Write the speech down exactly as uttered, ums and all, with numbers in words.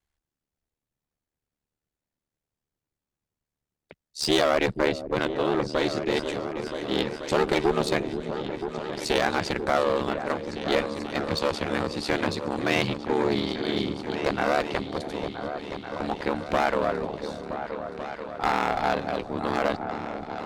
Sí, a varios países, bueno, a todos los países de hecho, y solo que algunos se, se han acercado a Donald Trump y han empezado a hacer negociaciones, así como México y, y- y Canadá, que han puesto como que un paro a los a, a algunos aranceles